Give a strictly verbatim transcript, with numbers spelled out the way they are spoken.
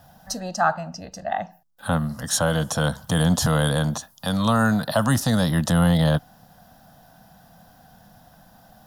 to be talking to you today. I'm excited to get into it and, and learn everything that you're doing at